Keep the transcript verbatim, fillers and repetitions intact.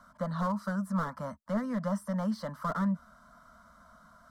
Then Whole Foods Market. They're your destination for un-